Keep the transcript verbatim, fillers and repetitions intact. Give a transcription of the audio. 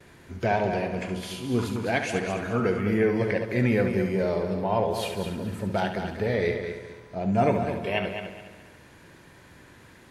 battle damage was was actually unheard of. You look at any of the uh, the models from from back in the day, uh, none of them had damage.